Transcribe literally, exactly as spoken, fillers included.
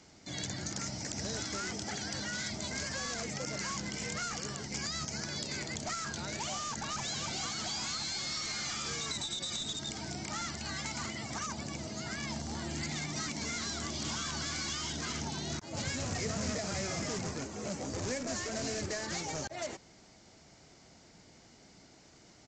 లేదంటే